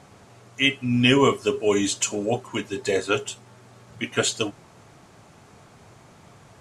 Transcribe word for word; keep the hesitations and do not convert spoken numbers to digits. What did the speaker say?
It knew of the boy's talk with the desert because the